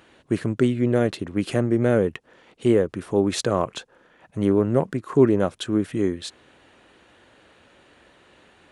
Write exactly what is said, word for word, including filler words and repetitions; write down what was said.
We can be united, we can be married here before we start, and you will not be cruel enough to refuse.